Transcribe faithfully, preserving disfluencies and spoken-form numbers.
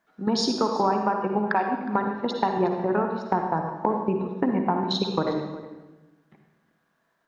Mexikoko hainbat egunkarik manifestariak terroristatzat jo zituzten eta Mexikoren.